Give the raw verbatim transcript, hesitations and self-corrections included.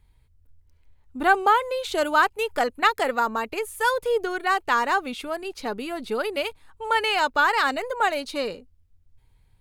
બ્રહ્માંડની શરૂઆતની કલ્પના કરવા માટે સૌથી દૂરના તારાવિશ્વોની છબીઓ જોઈને મને અપાર આનંદ મળે છે.